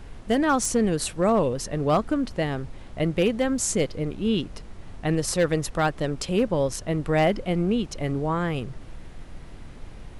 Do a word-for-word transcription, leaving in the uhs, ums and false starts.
Then Alcinous rose and welcomed them, and bade them sit and eat. And the servants brought them tables, and bread, and meat, and wine.